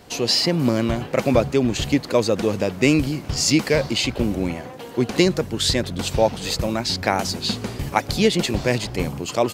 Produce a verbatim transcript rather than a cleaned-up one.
Sua semana para combater o mosquito causador da dengue, zika e chikungunya. oitenta por cento dos focos estão nas casas. Aqui a gente não perde tempo. Os Carlos